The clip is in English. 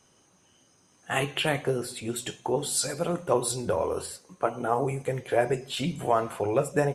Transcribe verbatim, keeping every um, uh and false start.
Eye trackers used to cost several thousand dollars, but now you can grab a cheap one for less than a